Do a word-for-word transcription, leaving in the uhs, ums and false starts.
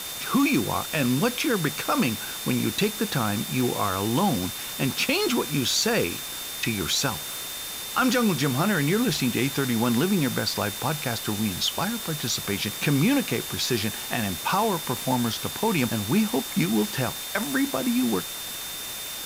who you are and what you're becoming when you take the time you are alone and change what you say to yourself. I'm Jungle Jim Hunter, and you're listening to eight thirty-one Living Your Best Life podcast, where we inspire participation, communicate precision, and empower performers to podium, and we hope you will tell everybody you work with